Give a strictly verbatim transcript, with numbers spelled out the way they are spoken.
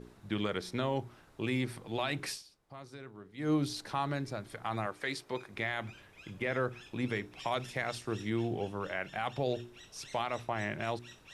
do let us know. Leave likes, positive reviews, comments on, on our Facebook, Gab, Getter. Leave a podcast review over at Apple, Spotify, and else.